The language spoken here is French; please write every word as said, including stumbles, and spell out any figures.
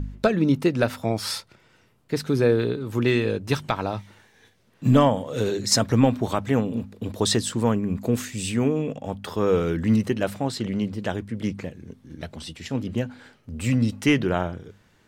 pas l'unité de la France. Qu'est-ce que vous avez, voulez dire par là ? Non, euh, simplement pour rappeler, on, on procède souvent à une confusion entre euh, l'unité de la France et l'unité de la République. La, la Constitution dit bien d'unité de la